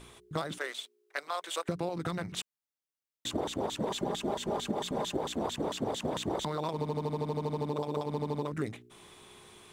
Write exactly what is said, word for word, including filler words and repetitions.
Guy's face. And now to suck up all the comments. Swash, swash, swash, swash, swash, swash, swash, swash, swash, swash, swash, swash, swash, swash, drink.